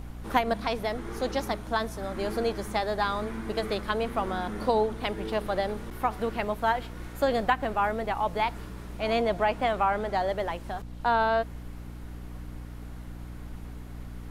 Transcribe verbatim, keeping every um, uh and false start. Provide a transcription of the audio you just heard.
climatize them. So just like plants, you know, they also need to settle down because they come in from a cold temperature for them. Frogs do camouflage. So in a dark environment, they're all black. And then in a brighter environment, they're a little bit lighter. Uh,